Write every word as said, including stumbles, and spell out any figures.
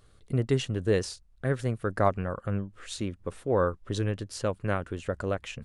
In addition to this, everything forgotten or unperceived before presented itself now to his recollection.